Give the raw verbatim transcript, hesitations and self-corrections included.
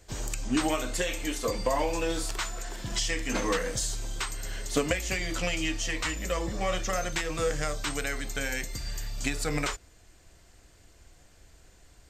you want to take you some boneless chicken breast. So make sure you clean your chicken. You know, you want to try to be a little healthy with everything. Get some of the